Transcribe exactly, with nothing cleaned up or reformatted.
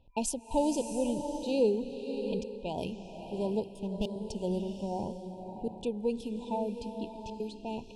I suppose it wouldn't do, hinted Billy, with a look from Pete to the little girl, who stood winking hard to keep the tears back.